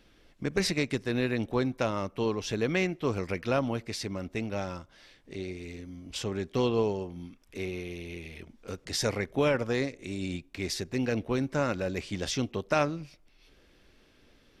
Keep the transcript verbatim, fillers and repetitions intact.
Me parece que hay que tener en cuenta todos los elementos. El reclamo es que se mantenga, eh, sobre todo, eh, que se recuerde y que se tenga en cuenta la legislación total